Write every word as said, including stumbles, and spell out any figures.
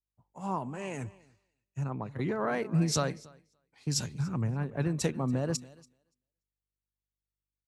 Oh, man. And I'm like, "Are you all right?" And he's like he's like, "Nah, man, I, I didn't take my medicine."